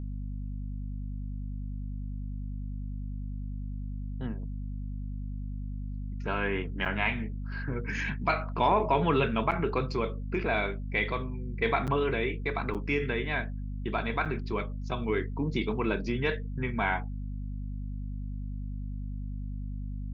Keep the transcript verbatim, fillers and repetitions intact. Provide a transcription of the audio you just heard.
Ừm. Trời, mèo nhanh. Bắt có có một lần nó bắt được con chuột, tức là cái con cái bạn mơ đấy, cái bạn đầu tiên đấy nha, thì bạn ấy bắt được chuột, xong rồi cũng chỉ có một lần duy nhất, nhưng mà